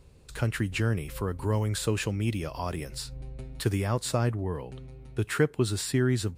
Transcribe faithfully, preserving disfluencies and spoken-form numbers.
country journey for a growing social media audience. To the outside world, the trip was a series of